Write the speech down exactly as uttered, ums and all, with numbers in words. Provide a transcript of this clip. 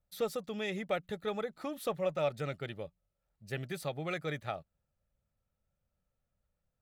ବିଶ୍ୱାସ ତୁମେ ଏହି ପାଠ୍ୟକ୍ରମରେ ଖୁବ୍ ସଫଳତା ଅର୍ଜନ କରିବ, ଯେମିତି ସବୁବେଳେ କରିଥାଅ।